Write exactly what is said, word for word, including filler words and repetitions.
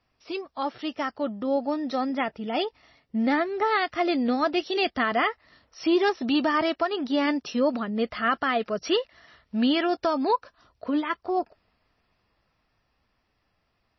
पश्चिम अफ्रिकाको डोगोन जनजातिलाई नाङ्गा आँखाले नदेखिने तारा सिरस बीबारे पनि ज्ञान थियो भन्ने थाहा पाएपछि मेरो त मुख खुलाको